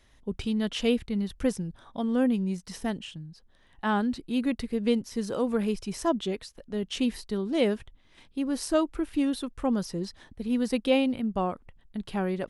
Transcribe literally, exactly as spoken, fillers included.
Otina chafed in his prison on learning these dissensions, and, eager to convince his over-hasty subjects that their chief still lived, he was so profuse of promises that he was again embarked and carried up